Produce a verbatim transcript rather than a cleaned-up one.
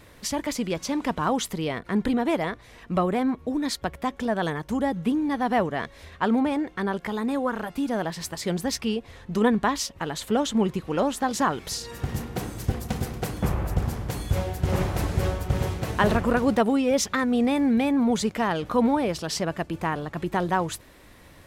Cert que si viatgem cap a Àustria, en primavera, veurem un espectacle de la natura digne de veure, el moment en el que la neu es retira de les estacions d'esquí, donant pas a les flors multicolors dels Alps. El recorregut d'avui és eminentment musical, com ho és la seva capital, la capital d'Àustria.